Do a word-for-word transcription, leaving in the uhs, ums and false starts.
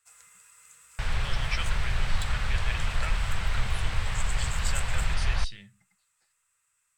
Можно четко придумать конкретный результат к концу шестидесятой пятой сессии.